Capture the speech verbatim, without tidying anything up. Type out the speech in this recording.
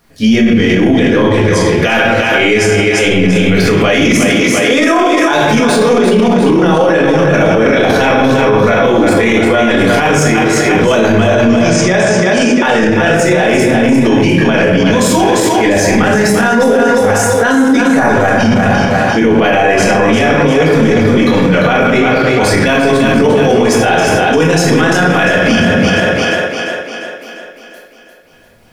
Aquí en Perú, le tengo que explicar que es, es en, en nuestro país, país, pero aquí nosotros venimos por una hora al menos para poder relajarnos a un rato, ustedes puedan alejarse de todas las malas noticias y adentrarse a este mundo geek maravilloso que la semana ha estado bastante cargadita. Pero para desarrollar todo esto, me mi contraparte, José Carlos, ¿cómo estás? Buena semana para ti.